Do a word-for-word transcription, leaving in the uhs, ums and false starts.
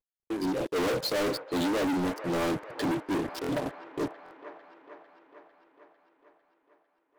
Sie auf der Website der jeweiligen nationalen Telefonzelle.